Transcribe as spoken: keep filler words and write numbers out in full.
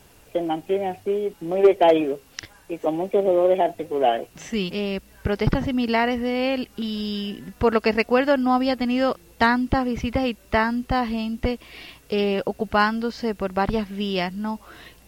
se mantiene así muy decaído y con muchos dolores articulares. Sí, eh, protestas similares de él, y por lo que recuerdo no había tenido tantas visitas y tanta gente eh, ocupándose por varias vías, ¿no?